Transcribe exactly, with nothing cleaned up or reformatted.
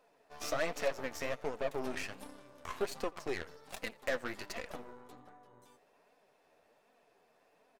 Science has an example of evolution, crystal clear in every detail.